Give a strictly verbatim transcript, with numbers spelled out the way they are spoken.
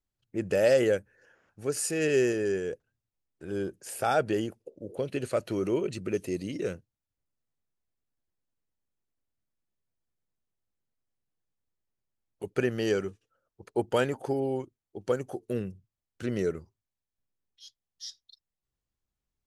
ideia. Você eh, sabe aí o quanto ele faturou de bilheteria? O primeiro. O, o Pânico. O Pânico um primeiro.